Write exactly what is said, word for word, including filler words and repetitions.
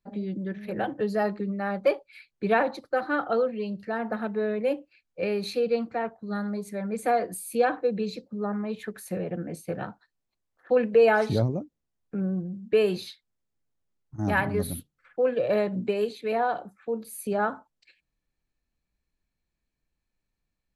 düğündür falan, özel günlerde birazcık daha ağır renkler, daha böyle e, şey renkler kullanmayı severim. Mesela siyah ve beji kullanmayı çok severim mesela. Full beyaz, Siyahla? bej. Ha, Yani anladım. full e, bej veya full siyah.